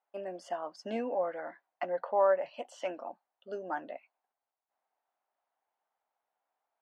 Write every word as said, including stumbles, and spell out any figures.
name themselves New Order and record a hit single, Blue Monday.